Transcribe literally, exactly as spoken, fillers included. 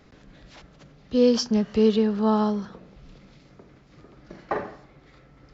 песня перевал